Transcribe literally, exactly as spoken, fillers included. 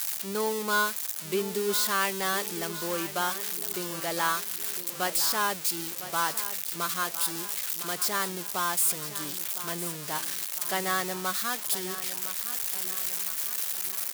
ꯅꯣꯡꯃ ꯕꯤꯟꯗꯨꯁꯥꯔꯅ ꯂꯝꯕꯣꯏꯕ ꯄꯤꯡꯒꯂꯥ ꯕꯠꯁꯥꯖꯤꯕꯥꯗ ꯃꯍꯥꯛꯀꯤ ꯃꯆꯥꯅꯨꯄꯥꯁꯤꯡꯒꯤ ꯃꯅꯨꯡꯗ ꯀꯅꯥꯅ ꯃꯍꯥꯛꯀꯤ